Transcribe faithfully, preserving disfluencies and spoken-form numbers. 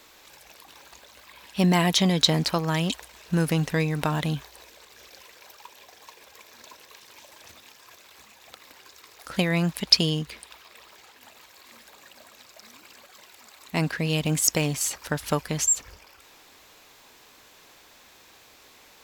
Imagine a gentle light moving through your body, clearing fatigue and creating space for focus.